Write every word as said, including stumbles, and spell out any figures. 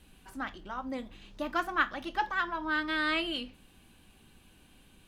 สมัครอีกรอบนึงแกก็สมัครแล้วแกก็ตามเรามาไง